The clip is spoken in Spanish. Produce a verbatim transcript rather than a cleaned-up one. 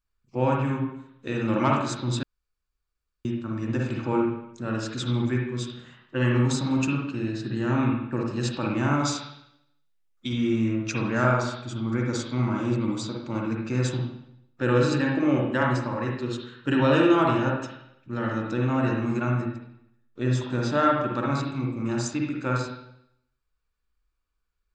pollo, el normal, que es con cerdo, y también de frijol. La verdad es que son muy ricos. También me gusta mucho lo que serían tortillas palmeadas y chorreadas, que son muy ricas, como maíz, me gusta ponerle queso. Pero esos serían como ya mis favoritos. Pero igual hay una variedad, la verdad hay una variedad muy grande. En su casa preparan así como comidas típicas.